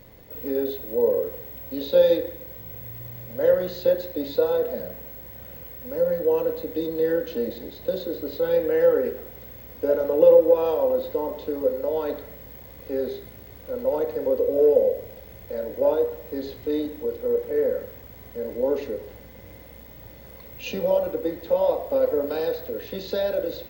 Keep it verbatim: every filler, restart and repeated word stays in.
His word. You say, Mary sits beside him. Mary wanted to be near Jesus. This is the same Mary that in a little while is going to anoint his, anoint him with oil and wipe his feet with her hair in worship. She wanted to be taught by her master. She sat at his